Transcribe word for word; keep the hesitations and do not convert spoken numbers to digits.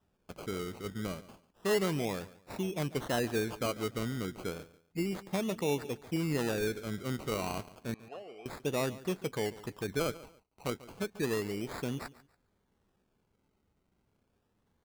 of nuts. Furthermore, she emphasizes that within nature, these chemicals accumulate and interact in ways that are difficult to predict, particularly since